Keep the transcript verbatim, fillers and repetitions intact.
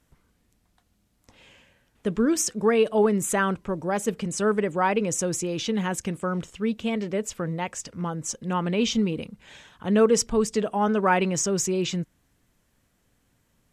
The Bruce Gray Owen Sound Progressive Conservative Riding Association has confirmed three candidates for next month's nomination meeting. A notice posted on the Riding Association